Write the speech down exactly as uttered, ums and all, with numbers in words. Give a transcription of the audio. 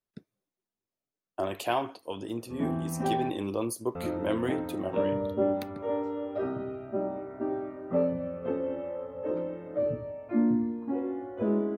An account of the interview is given in Lund's book Memory to Memory.